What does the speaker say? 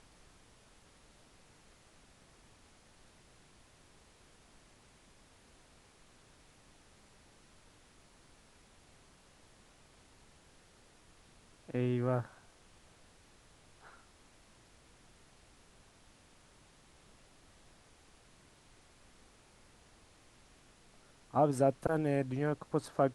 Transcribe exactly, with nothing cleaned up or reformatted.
Eyvah. Abi zaten e, Dünya Kupası farklı